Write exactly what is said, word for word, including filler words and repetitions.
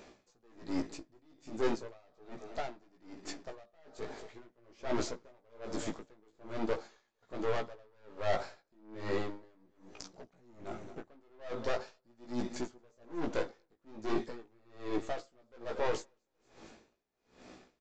diritti, diritti in senso lato, dei tanti diritti, dalla pace, che noi conosciamo e sappiamo qual è la difficoltà in questo momento per quanto riguarda la guerra in, in Ucraina, per quanto riguarda i diritti sulla salute, e quindi eh, farsi una bella cosa.